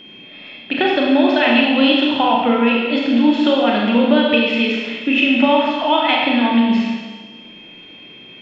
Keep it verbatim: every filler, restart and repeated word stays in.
Because the most ideal way to cooperate is to do so on a global basis which involves all economies.